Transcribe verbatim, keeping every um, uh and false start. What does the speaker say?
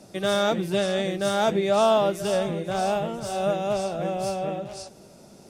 زينب زينب يا زينب